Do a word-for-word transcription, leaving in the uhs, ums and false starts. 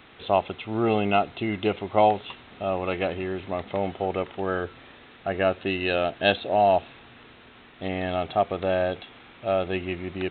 this off. It's really not too difficult. Uh, what I got here is my phone pulled up where I got the uh, S off, and on top of that, uh, they give you the